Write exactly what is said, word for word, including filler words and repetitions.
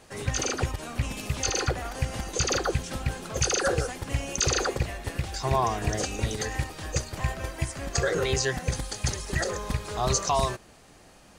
Come on, Retinator. Retinazer. I'll just call him